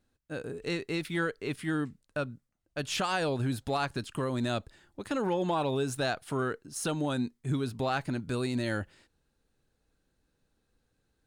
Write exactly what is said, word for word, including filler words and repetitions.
uh, if you're if you're a a child who's black that's growing up, what kind of role model is that for someone who is black and a billionaire?